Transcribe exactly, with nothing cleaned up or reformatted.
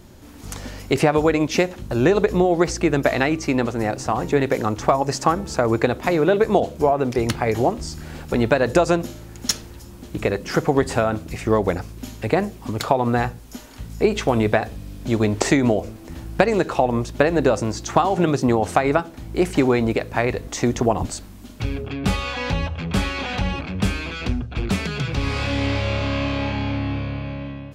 If you have a winning chip, a little bit more risky than betting eighteen numbers on the outside. You're only betting on twelve this time, so we're going to pay you a little bit more rather than being paid once. When you bet a dozen, you get a triple return if you're a winner. Again, on the column there, each one you bet, you win two more. Betting the columns, betting the dozens, twelve numbers in your favour. If you win, you get paid at two to one odds.